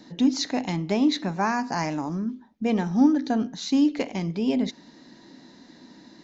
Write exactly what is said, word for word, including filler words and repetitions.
Dútske en Deenske Waadeilannen binne hûnderten sike en deade.